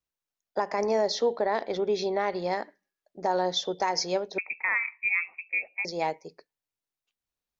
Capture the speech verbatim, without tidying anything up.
La canya de sucre és originària de la Sud-àsia tropical i sud-est asiàtic.